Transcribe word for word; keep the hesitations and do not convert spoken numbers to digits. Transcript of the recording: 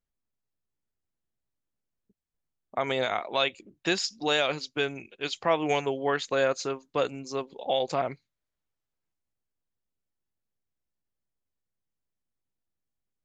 I mean, I, like this layout has been is probably one of the worst layouts of buttons of all time.